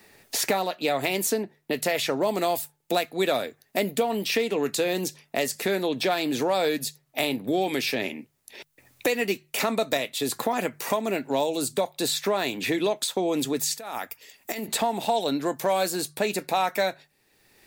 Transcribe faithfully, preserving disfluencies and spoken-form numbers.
Scarlett Johansson, Natasha Romanoff, Black Widow, and Don Cheadle returns as Colonel James Rhodes and War Machine. Benedict Cumberbatch has quite a prominent role as Doctor Strange, who locks horns with Stark, and Tom Holland reprises Peter Parker.